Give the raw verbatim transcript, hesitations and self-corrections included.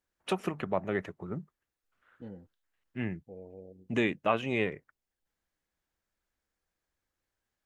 갑작스럽게 만나게 됐거든? 응. 응. 어, 근데 나중에